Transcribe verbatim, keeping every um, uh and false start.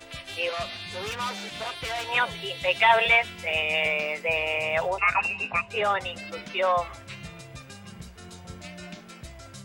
Digo, tuvimos doce años impecables de, de una comunicación, inclusión,